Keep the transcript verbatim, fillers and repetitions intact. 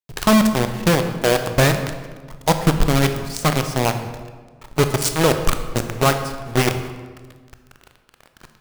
Come to a hill or a bank, occupied sunny side, with a slope with right wheel.